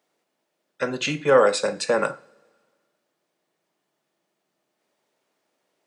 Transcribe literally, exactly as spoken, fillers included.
And the G P R S antenna.